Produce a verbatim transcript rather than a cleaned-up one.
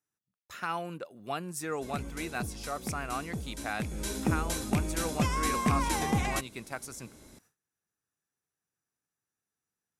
pound one zero one three. That's the sharp sign on your keypad. Pound one zero one three. It'll cost you fifty-one. You can text us and